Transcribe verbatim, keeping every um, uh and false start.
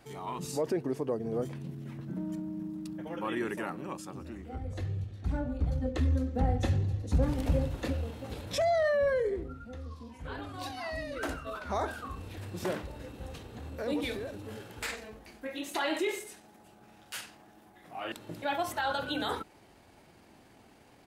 Ja. Hva tenker du for dagen i dag? Bare gjøre greiene, da. Sett at du liker det. Hæ? Thank you. Freaking scientist. I hvert fall styled av Ina.